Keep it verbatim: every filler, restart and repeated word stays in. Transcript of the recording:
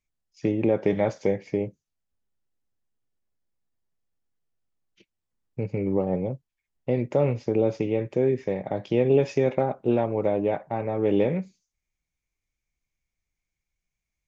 Sí, la atinaste, sí. Bueno, entonces la siguiente dice, ¿a quién le cierra la muralla Ana Belén?